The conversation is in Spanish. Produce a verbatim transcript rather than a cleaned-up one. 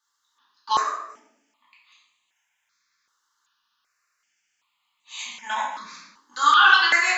No, duro lo que tenía